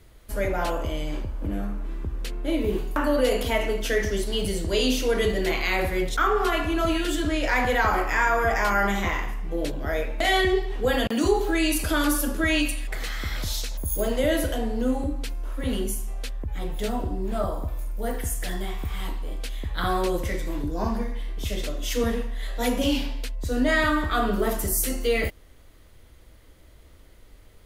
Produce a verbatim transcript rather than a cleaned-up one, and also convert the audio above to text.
spray bottle and, you know, maybe. I go to a Catholic church, which means it's way shorter than the average. I'm like, you know, usually I get out an hour, hour and a half. Boom, right? Then when a new priest comes to preach, gosh, when there's a new priest, I don't know what's gonna happen. I don't know if church is gonna be longer, if church is gonna be shorter. Like, damn. So now I'm left to sit there